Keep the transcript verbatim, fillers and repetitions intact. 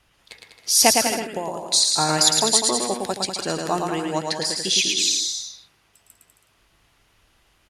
Separate boards are responsible for particular boundary waters issues.